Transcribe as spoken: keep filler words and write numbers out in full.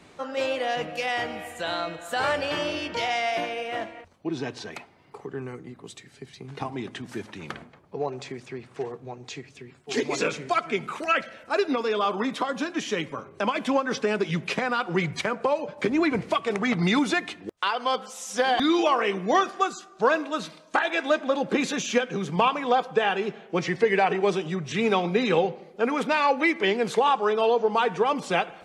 We'll meet again some sunny day. What does that say? Quarter note equals two fifteen. Count me at two fifteen. One, two, three, four. One, two, three, four. Jesus one, two, fucking three. Christ! I didn't know they allowed retards into Shaper. Am I to understand that you cannot read tempo? Can you even fucking read music? I'm upset. You are a worthless, friendless, faggot-lipped little piece of shit whose mommy left daddy when she figured out he wasn't Eugene O'Neill, and who is now weeping and slobbering all over my drum set